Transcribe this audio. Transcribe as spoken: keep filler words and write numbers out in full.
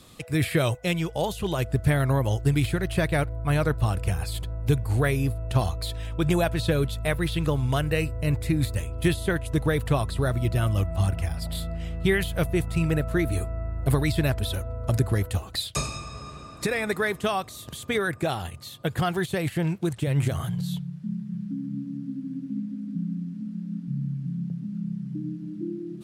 Like this show and you also like the paranormal, then be sure to check out my other podcast, The Grave Talks, with new episodes every single Monday and Tuesday. Just search The Grave Talks wherever you download podcasts. Here's a fifteen-minute preview of a recent episode of The Grave Talks. Today on The Grave Talks, Spirit Guides, a conversation with Jen Johns.